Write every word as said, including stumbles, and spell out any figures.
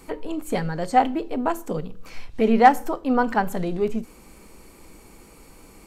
insieme ad Acerbi e Bastoni. Per il resto, in mancanza dei due titoli